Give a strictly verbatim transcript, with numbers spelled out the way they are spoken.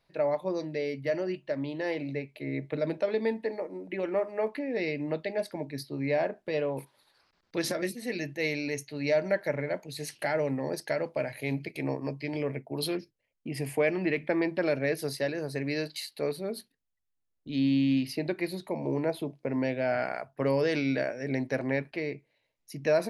trabajo donde ya no dictamina el de que, pues lamentablemente, no, digo, no, no que no tengas como que estudiar, pero pues a veces el, el estudiar una carrera pues es caro, ¿no? Es caro para gente que no, no tiene los recursos y se fueron directamente a las redes sociales a hacer videos chistosos y siento que eso es como una super mega pro de la, de la internet que si te das